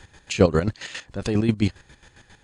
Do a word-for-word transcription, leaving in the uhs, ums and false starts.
children that they leave behind.